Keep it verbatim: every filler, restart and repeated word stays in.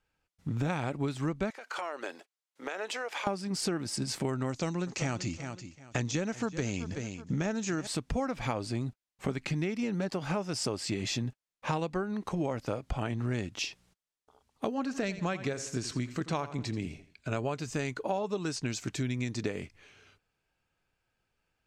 That was Rebecca Carmen, Manager of Housing Services for Northumberland County, and Jennifer Bain, Manager of Supportive Housing for the Canadian Mental Health Association, Haliburton, Kawartha, Pine Ridge. I want to thank my guests this week for talking to me, and I want to thank all the listeners for tuning in today.